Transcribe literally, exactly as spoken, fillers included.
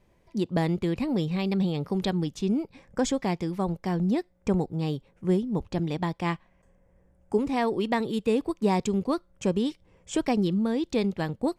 Dịch bệnh từ tháng mười hai năm hai nghìn không trăm mười chín có số ca tử vong cao nhất trong một ngày với một trăm lẻ ba ca. Cũng theo Ủy ban Y tế Quốc gia Trung Quốc cho biết, số ca nhiễm mới trên toàn quốc